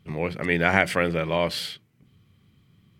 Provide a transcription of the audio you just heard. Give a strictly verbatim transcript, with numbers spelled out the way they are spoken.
the more, I mean, I had friends that lost